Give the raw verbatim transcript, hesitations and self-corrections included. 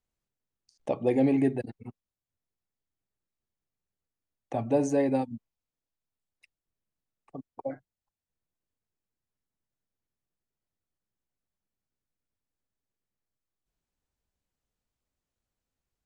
طب ده جميل جدا. طب ده ازاي ده؟ طب كويس.